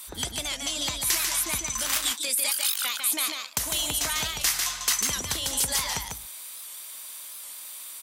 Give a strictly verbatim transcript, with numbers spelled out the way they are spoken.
Looking at me like snap, snap, gonna eat this smack, smack. Queens right, now kings left.